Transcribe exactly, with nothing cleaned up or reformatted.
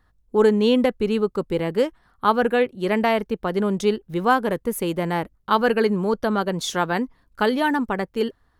ஒரு நீண்ட பிரிவுக்குப் பிறகு, அவர்கள் இரண்டாயிரத்தி பதினொன்றில் விவாகரத்து செய்தனர். அவர்களின் மூத்த மகன் ஷ்ரவன் கல்யாணம் படத்தில்